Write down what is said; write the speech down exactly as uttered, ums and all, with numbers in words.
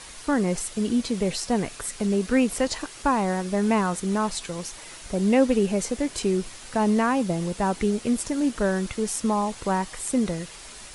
furnace in each of their stomachs, and they breathe such hot fire out of their mouths and nostrils that nobody has hitherto gone nigh them without being instantly burned to a small black cinder.